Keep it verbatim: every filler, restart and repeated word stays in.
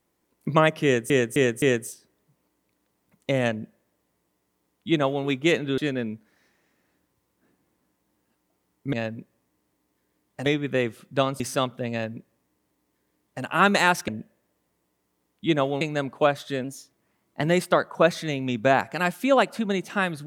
my kids, kids, kids, kids. And, you know, when we get into it and, man, and maybe they've done something and, and I'm asking, you know, when I'm asking them questions and they start questioning me back. And I feel like too many times